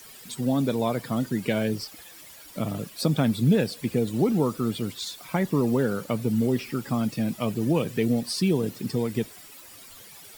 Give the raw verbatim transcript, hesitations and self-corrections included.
It's one that a lot of concrete guys uh, sometimes miss because woodworkers are hyper aware of the moisture content of the wood. They won't seal it until it gets